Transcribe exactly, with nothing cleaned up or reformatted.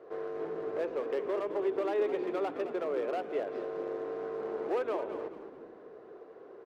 Eso, que corra un poquito el aire, que si no la gente no ve. Gracias. Bueno.